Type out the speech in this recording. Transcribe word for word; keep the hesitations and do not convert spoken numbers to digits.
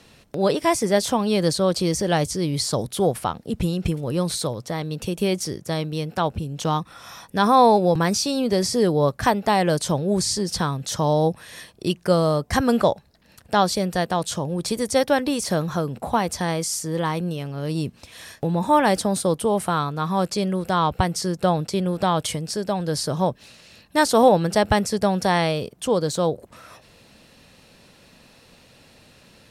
我一开始在创业的时候，其实是来自于手作坊，一瓶一瓶我用手在那边贴贴纸，在那边倒瓶装。然后我蛮幸运的是，我看待了宠物市场，从一个看门狗到现在到宠物，其实这段历程很快，才十来年而已。我们后来从手作坊，然后进入到半自动，进入到全自动的时候，那时候我们在半自动在做的时候，